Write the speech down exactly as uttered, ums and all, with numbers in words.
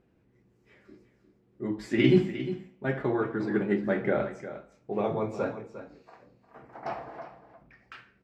Oopsie. My coworkers are going to hate my guts. Hold on one second.